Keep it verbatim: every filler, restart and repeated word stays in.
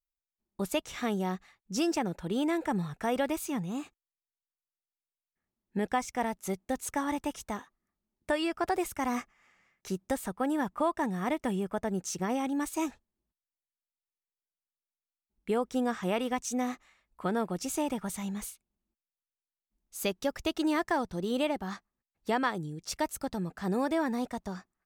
お赤飯や神社の鳥居なんかも赤色ですよね。昔からずっと使われてきたということですから、きっとそこには効果があるということに違いありません。病気が流行りがちなこのご時世でございます。積極的に赤を取り入れれば、病に打ち勝つことも可能ではないかと